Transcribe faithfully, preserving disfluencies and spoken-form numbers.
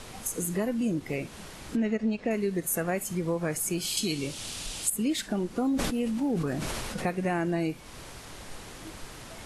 с горбинкой. Наверняка любит совать его во все щели. Слишком тонкие губы, когда она их